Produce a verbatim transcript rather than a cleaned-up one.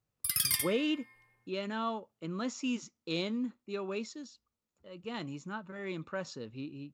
Wade, you know, unless he's in the Oasis, again, he's not very impressive. He, he